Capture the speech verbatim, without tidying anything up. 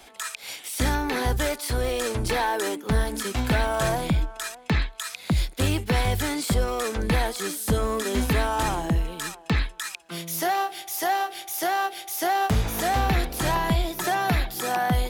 Somewhere between direct line to God. Be brave and show them that your soul is art. So, so, so, so, so tight, so tight.